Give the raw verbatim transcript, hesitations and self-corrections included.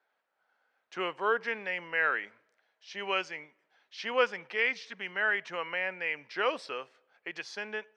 to a virgin named Mary. She was, in, she was engaged to be married to a man named Joseph, a descendant